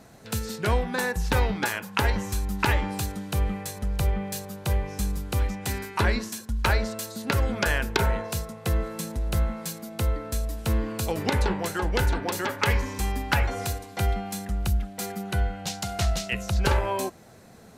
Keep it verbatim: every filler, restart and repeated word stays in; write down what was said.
Snowman, snowman, ice, ice. Ice, ice, snowman, ice. A winter wonder, winter wonder, ice, ice. It's snow.